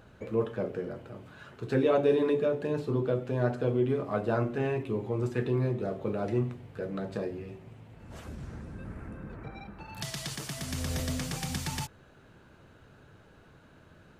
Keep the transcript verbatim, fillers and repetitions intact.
Upload करते रहता हूँ। तो चलिए और देरी नहीं करते हैं, शुरू करते हैं आज का वीडियो और जानते हैं कि वो कौन सा सेटिंग है जो आपको लाजिम करना चाहिए।